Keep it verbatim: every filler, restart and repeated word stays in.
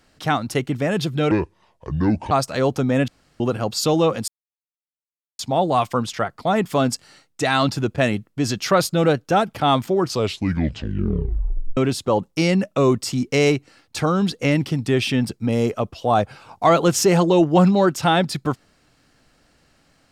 account and take advantage of no, uh, a no-cost I O L T A management tool that helps solo and small law firms track client funds down to the penny. Visit trustnota.com forward slash legal tool. Nota spelled N O T A. Terms and conditions may apply. All right, let's say hello one more time to